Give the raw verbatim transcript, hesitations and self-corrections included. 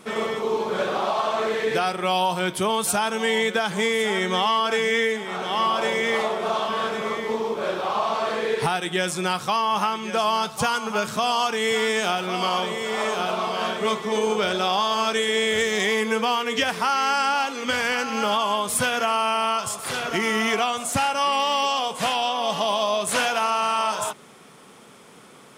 در راه تو سر می دهیم آری آری، هرگز نخواهم داد تن به خاری. الموت رکوب الارین، بانگ حلم ناصر است، ایران سراپا حاضر است.